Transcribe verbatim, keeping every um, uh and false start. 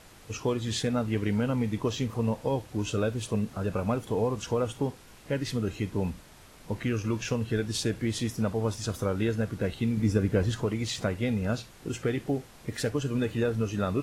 προσχώρηση σε ένα διευρυμένο αμυντικό σύμφωνο όκους, αλλά έθεσε στον αδιαπραγμάτευτο όρο της χώρας του για τη συμμετοχή του. Ο κ. Λούξον χαιρέτησε επίσης την απόφαση της Αυστραλίας να επιταχύνει τις διαδικασίες χορήγησης ηθαγένειας για τους περίπου εξακόσιες εβδομήντα χιλιάδες Νεοζηλανδούς